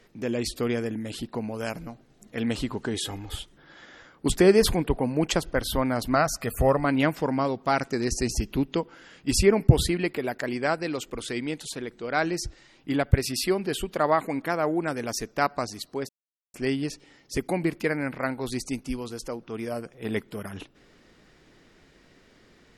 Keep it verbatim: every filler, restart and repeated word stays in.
de la historia del México moderno, el México que hoy somos. Ustedes, junto con muchas personas más que forman y han formado parte de este instituto, hicieron posible que la calidad de los procedimientos electorales y la precisión de su trabajo en cada una de las etapas dispuestas en las leyes se convirtieran en rangos distintivos de esta autoridad electoral.